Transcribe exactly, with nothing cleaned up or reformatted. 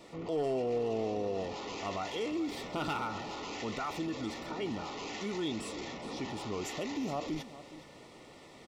Oh, aber ich? Und da findet mich keiner. Übrigens, schickes neues Handy hab ich.